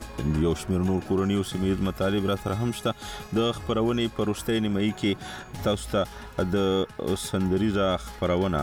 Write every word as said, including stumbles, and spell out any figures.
یو شمېر نور کورنیو سیمه ییز مطالب را سره هم شته. د خپرونې په وروستۍ نیمایي کې تاسو ته د سندریزه خپرونه